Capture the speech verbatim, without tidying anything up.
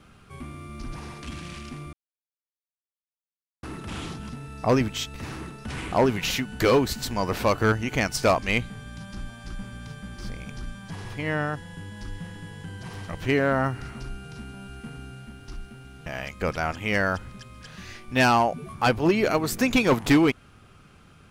I'll even, sh I'll even shoot ghosts, motherfucker. You can't stop me. Let's see, up here, up here. Okay, go down here. Now, I believe I was thinking of doing.